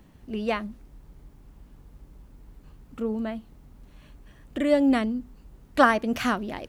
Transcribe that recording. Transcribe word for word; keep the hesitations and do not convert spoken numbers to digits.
หรือยังรู้ไหมเรื่องนั้นกลายเป็นข่าวใหญ่